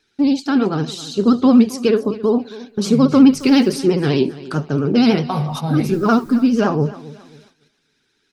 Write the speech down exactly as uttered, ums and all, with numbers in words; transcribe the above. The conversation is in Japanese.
にしたのが仕事を見つけること。仕事を見つけないと住めないかったので、あ、はまずい。ワークビザを